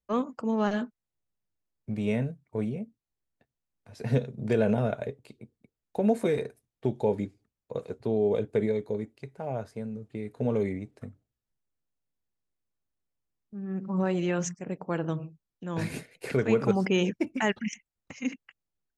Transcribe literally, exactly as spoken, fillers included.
¿No? ¿Cómo va? Bien, oye, de la nada, eh, ¿qué- ¿cómo fue tu COVID, o, eh, tu, el periodo de COVID? ¿Qué estabas haciendo? ¿Qué, cómo lo viviste? Mm, ay, Dios, qué recuerdo. No, ¿Qué fue como recuerdos? que al,